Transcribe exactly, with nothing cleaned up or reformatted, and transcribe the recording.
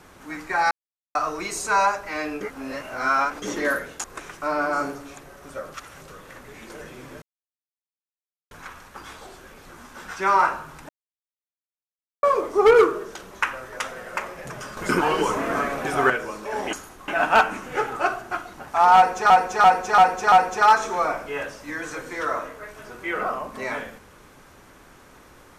We've got uh, Elisa and uh, Sherry. Um, who's our? John. Woohoo! He's the blue one. He's the red one. uh, jo jo jo jo Joshua. Yes. You're Zafiro. Zafiro. Yeah.